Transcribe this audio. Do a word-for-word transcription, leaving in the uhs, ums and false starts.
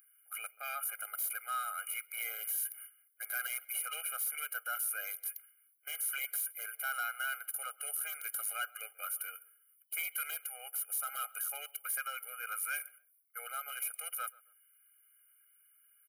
הוא לקח את המצלמה, ה-ג'י פי אס, בגן ה-אם פי שלוש ואפילו את הדף ועט. נטפליקס העלתה לענן את כל התוכן וקברה את בלוקבאסטר. קייטו נטוורקס עושה מהפכות בסדר הגודל הזה בעולם הרשתות וה...